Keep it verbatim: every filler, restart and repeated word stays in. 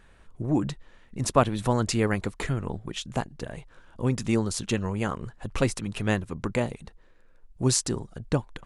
Wood, in spite of his volunteer rank of colonel, which that day, owing to the illness of General Young, had placed him in command of a brigade, was still a doctor.